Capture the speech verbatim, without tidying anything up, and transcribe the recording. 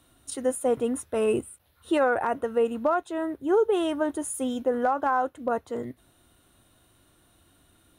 to the settings page. Here at the very bottom, you'll be able to see the logout button.